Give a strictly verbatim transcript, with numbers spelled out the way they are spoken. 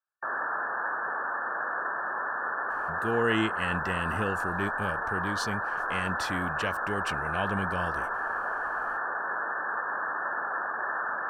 Gorey and Dan Hill for uh, producing, and to Jeff Dorchin, Ronaldo Magaldi.